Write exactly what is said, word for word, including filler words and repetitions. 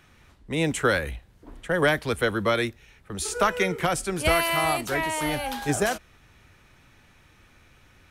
Me and Trey. Trey Ratcliffe, everybody, from stuck in customs dot com. Great to see you. Is that...